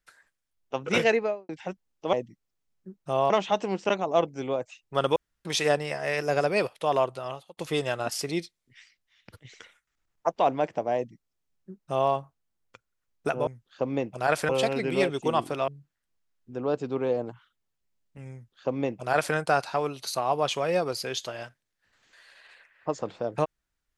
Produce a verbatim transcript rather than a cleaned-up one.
طب دي غريبه قوي، بتحط طب عادي. اه انا مش حاطط المشترك على الارض دلوقتي. ما انا بقول مش يعني الاغلبيه بيحطوه على الارض، انا هتحطه فين يعني، على السرير؟ حطه على المكتب عادي. اه لا بقى. تمام خمنت. انا عارف ان انا بشكل كبير بيكون في دلوقتي الارض. دلوقتي دوري انا. مم. خمنت. انا عارف ان انت هتحاول تصعبها شويه، بس قشطه يعني. حصل فعلا.